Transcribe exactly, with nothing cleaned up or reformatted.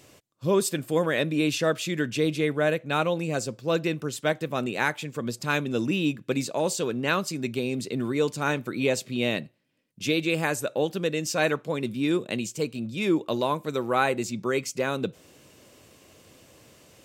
Host and former N B A sharpshooter J J Redick not only has a plugged-in perspective on the action from his time in the league, but he's also announcing the games in real time for E S P N. J J has the ultimate insider point of view, and he's taking you along for the ride as he breaks down the